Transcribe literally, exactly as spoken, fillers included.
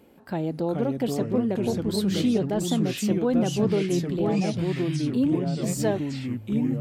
Kaj je dobro, ker se bolj lepo posušijo, da se med seboj ne bodo lepljene. In z